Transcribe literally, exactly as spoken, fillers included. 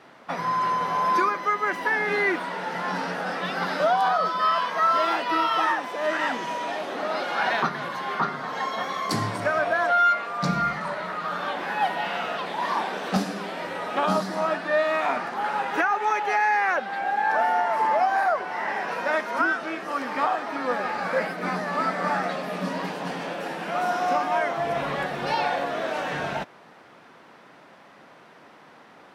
Do it for Mercedes! Woo! Yeah, do it for Mercedes! It's coming back! Cowboy Dan! Cowboy Dan! Woo! That's two people, you gotta do it! Come here!